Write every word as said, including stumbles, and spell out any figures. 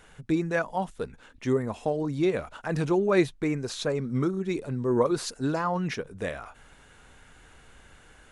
been there often during a whole year, and had always been the same moody and morose lounger there.